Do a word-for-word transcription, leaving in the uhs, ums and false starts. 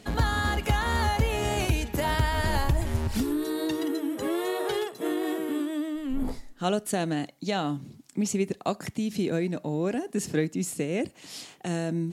Hallo zusammen. Ja, wir sind wieder aktiv in euren Ohren. Das freut uns sehr. Ähm,